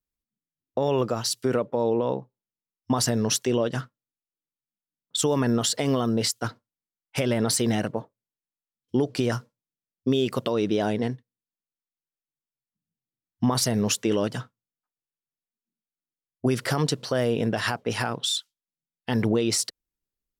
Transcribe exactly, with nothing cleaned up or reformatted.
Olga Spyropoulos, Masennustiloja. Suomennos englannista Helena Sinervo. Lukija Miiko Toiviainen. Masennustiloja. We've come to play in the happy house and waste